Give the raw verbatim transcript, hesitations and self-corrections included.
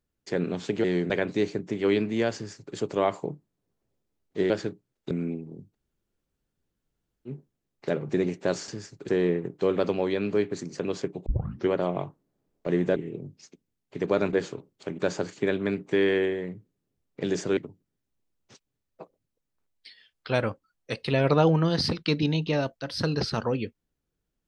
O sea, no sé qué la cantidad de gente que hoy en día hace esos, esos trabajos. Eh, va a ser, mm, claro, tiene que estarse eh, todo el rato moviendo y especializándose como para, para evitar que, que te puedan preso. O sea, quitar finalmente el desarrollo. Claro, es que la verdad uno es el que tiene que adaptarse al desarrollo.